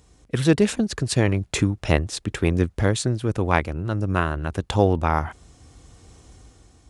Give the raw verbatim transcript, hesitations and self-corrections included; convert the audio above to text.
It was a difference concerning two pence between the persons with the wagon and the man at the toll bar.